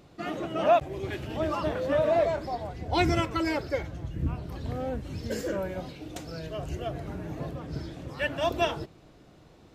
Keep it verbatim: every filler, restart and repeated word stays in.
Ajde na Kalevte! Jedno oba!